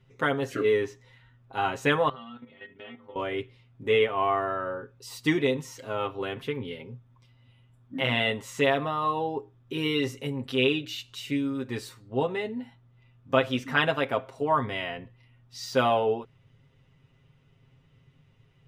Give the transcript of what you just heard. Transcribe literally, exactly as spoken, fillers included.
premise sure. is uh, Sammo Hung and Meng Hui, they are students of Lam Ching-ying, mm-hmm. and Sammo is engaged to this woman, but he's kind of like a poor man, so